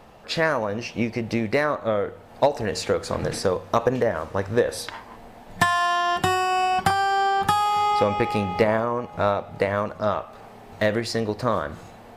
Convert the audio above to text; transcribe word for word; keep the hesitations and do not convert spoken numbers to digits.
challenge, you could do down or uh, alternate strokes on this, so up and down like this. So I'm picking down, up, down, up every single time.